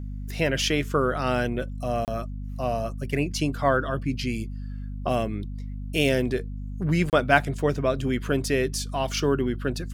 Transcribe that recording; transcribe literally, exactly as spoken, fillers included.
Hannah Schaefer on uh, uh, like an eighteen card R P G. Um, and we've went back and forth about, do we print it offshore? Do we print it